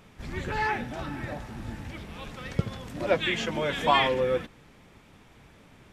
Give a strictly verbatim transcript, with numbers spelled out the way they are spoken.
Wat een vieze mooie faal.